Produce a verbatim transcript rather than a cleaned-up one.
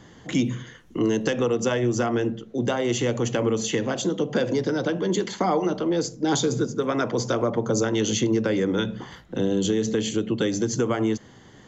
tego rodzaju zamęt udaje się jakoś tam rozsiewać, no to pewnie ten atak będzie trwał. Natomiast nasza zdecydowana postawa, pokazanie, że się nie dajemy, że jesteś, że tutaj zdecydowanie jest